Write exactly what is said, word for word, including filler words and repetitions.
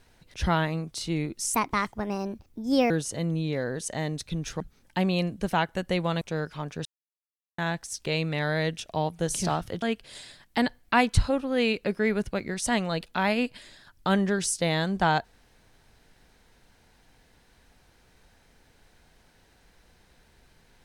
trying to set back women years and years and control. I mean, the fact that they want to contraception, gay marriage, all of this yeah. stuff. It's like, and I totally agree with what you're saying. Like, I understand that